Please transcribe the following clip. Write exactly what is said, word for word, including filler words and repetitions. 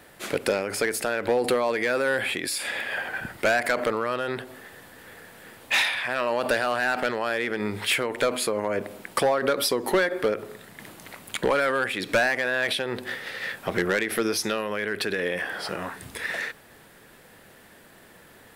But uh, looks like it's time to bolt her all together. She's back up and running. I don't know what the hell happened, why it even choked up so, why it clogged up so quick, but whatever. She's back in action. I'll be ready for the snow later today. So.